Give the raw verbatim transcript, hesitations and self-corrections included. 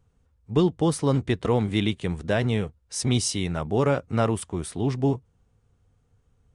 был послан Петром Великим в Данию с миссией набора на русскую службу